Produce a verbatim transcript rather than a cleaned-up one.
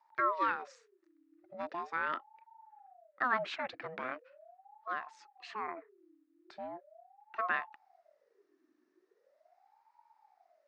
Oh, yes. What is that? Oh, I'm sure to come back. Yes, sure. To come back.